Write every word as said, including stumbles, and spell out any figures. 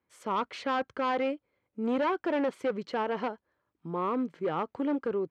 साक्षात्कारे निराकरणस्य विचारः मां व्याकुलं करोति।